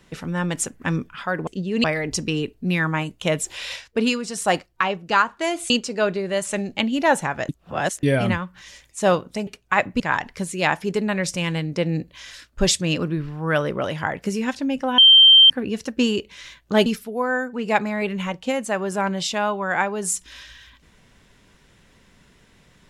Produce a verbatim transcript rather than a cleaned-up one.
from them. It's I'm hardwired to be near my kids. But he was just like, I've got this, need to go do this. And and he does have it to us, yeah. you know? So think, I be God, because yeah, if he didn't understand and didn't push me, it would be really, really hard because you have to make a lot of, you have to be like, before we got married and had kids, I was on a show where I was